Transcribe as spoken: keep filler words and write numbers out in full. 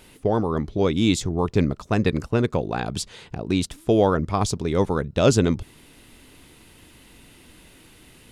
former employees who worked in McClendon Clinical Labs. At least four and possibly over a dozen employees